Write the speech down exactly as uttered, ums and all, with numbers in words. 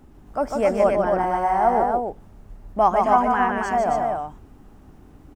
ก็เขียนบทหมดแล้วบอกให้ท่องมาไม่ใช่เหรอ